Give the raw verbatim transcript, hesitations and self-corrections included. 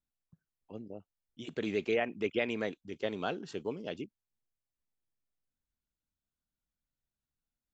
Onda. ¿Y, pero ¿y de qué, an- de qué animal, de qué animal se come allí?